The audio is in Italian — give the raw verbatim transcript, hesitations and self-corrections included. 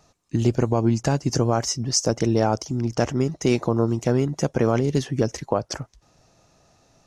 le probabilità di trovarsi due stati alleati militarmente e economicamente a prevalere sugli altri quattro.